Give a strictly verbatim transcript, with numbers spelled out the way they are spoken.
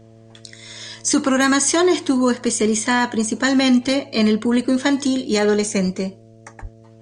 Su programación estuvo especializada principalmente en el público infantil y adolescente.